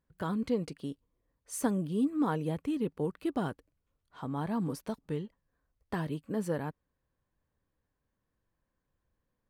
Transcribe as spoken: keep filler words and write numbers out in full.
Accountant کی سنگین مالیاتی رپورٹ کے بعد ہمارا مستقبل تاریک نظر آتا ہے۔